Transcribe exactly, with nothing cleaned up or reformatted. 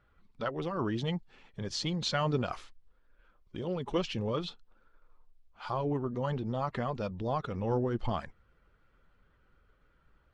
That was our reasoning, and it seemed sound enough. The only question was how we were going to knock out that block of Norway pine.